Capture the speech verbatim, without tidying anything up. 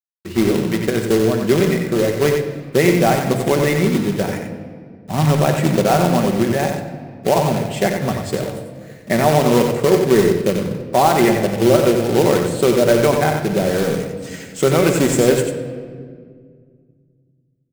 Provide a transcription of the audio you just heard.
healed because they weren't doing it correctly. They died before they needed to die. I don't know about you, but I don't want to do that. Well, I'm going to check myself. And I want to appropriate the body and the blood of the Lord so that I don't have to die early. So notice he says,